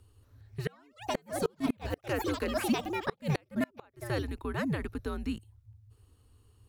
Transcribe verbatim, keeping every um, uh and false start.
కలిసి ఒక నటనా పాఠశాలను కూడా నడుపుతోంది.